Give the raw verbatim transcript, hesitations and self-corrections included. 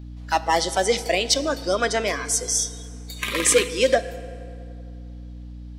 capaz de fazer frente a uma gama de ameaças. Em seguida,